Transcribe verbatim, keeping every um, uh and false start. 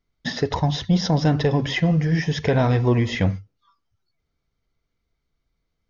s'est transmis sans interruption du jusqu'à la Révolution.